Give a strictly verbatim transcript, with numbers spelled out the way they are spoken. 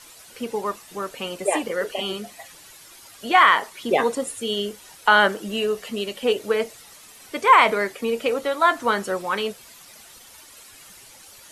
people were, were paying to yeah, see. They were paying, yeah, people yeah. to see um, you communicate with the dead or communicate with their loved ones or wanting